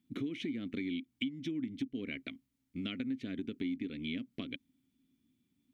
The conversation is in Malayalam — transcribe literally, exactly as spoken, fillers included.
ഘോഷയാത്രയിൽ ഇഞ്ചോടിഞ്ച് പോരാട്ടം. നടന ചാരുത പെയ്തിറങ്ങിയ പകൽ.